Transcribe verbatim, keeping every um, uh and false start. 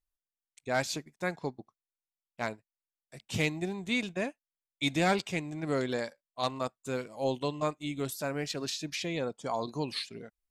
Gerçeklikten kopuk. Yani e, kendinin değil de ideal kendini böyle anlattığı, olduğundan iyi göstermeye çalıştığı bir şey yaratıyor, algı oluşturuyor.